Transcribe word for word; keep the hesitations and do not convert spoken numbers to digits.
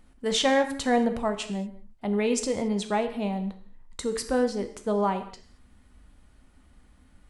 The sheriff turned the parchment and raised it in his right hand to expose it to the light.